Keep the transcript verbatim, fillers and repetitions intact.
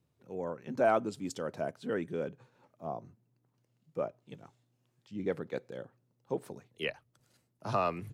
or in Dialga's V-Star attack is very good. Um, but, you know, do you ever get there? Hopefully. Yeah. Um,